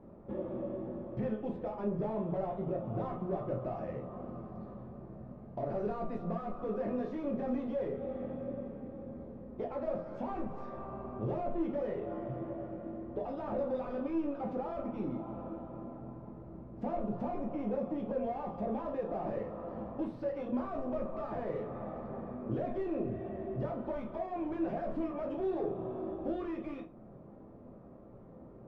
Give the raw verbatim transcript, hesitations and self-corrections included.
फिर उसका अंजाम बड़ा इबरतनाक हुआ करता है। और हजरात, इस बात को ज़हन नशीन कर लीजिए कि अगर फर्द गलती करे तो अल्लाह रब्बुल आलमीन अफराद की, फर्द फर्द की गलती को मुआफ फरमा देता है, उससे इग़माज़ बढ़ता है। लेकिन जब कोई कौम मिन हैसुल मजमू पूरी की